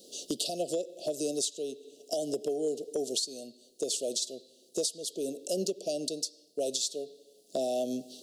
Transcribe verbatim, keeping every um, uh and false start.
You cannot have the industry on the board overseeing this register. This must be an independent register. Um,